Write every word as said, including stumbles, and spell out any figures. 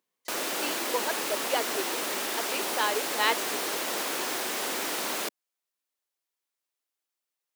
Team ਬਹੁਤ ਵਧੀਆ ਖੇਡੀ ਅਤੇ ਸਾਰੇ ਮੈਚ ਜਿੱਤੇ।